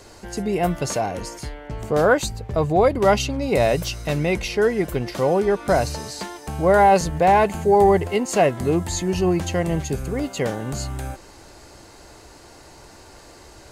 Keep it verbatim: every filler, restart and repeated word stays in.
to be emphasized. First, avoid rushing the edge and make sure you control your presses. Whereas bad forward inside loops usually turn into three turns,